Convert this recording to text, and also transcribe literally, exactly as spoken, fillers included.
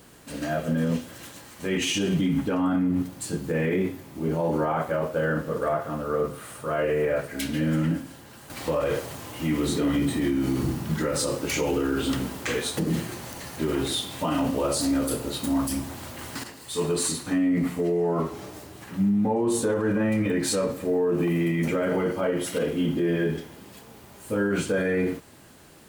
and Avenue. They should be done today. We hauled rock out there and put rock on the road Friday afternoon, but he was going to dress up the shoulders and basically do his final blessing of it this morning. So this is paying for most everything except for the driveway pipes that he did Thursday.